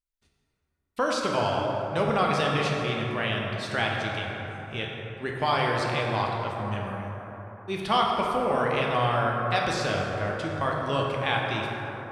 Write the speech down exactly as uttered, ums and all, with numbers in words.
First of all, Nobunaga's ambition being a grand strategy game, it requires a lot of memory. We've talked before in our episode, our two-part look at the